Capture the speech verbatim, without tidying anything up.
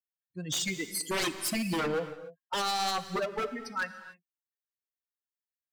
I'm going to shoot it straight to you. Uh, we'll work your time.